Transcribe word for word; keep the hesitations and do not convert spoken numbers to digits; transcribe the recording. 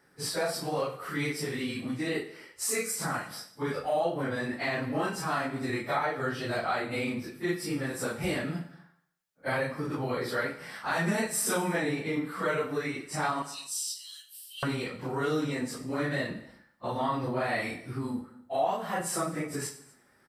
This festival of creativity, we did it six times with all women, and one time we did a guy version that I named fifteen minutes of him. I gotta include the boys, right? I met so many incredibly talented, funny, brilliant women along the way who all had something to